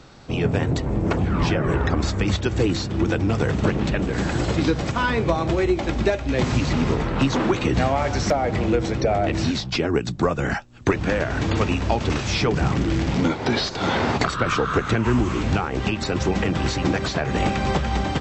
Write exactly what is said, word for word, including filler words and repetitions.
The event, Jared comes face to face with another pretender. He's a time bomb waiting to detonate. He's evil. He's wicked. Now I decide who lives or dies. And he's Jared's brother. Prepare for the ultimate showdown. Not this time. A special Pretender movie, nine, eight Central, N B C next Saturday.